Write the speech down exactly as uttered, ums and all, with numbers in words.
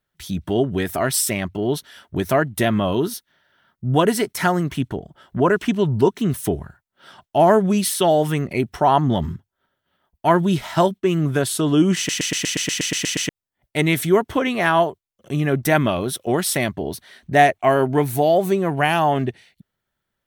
people with our samples, with our demos. What is it telling people? What are people looking for? Are we solving a problem? Are we helping the solution? And if you're putting out, you know, demos or samples that are revolving around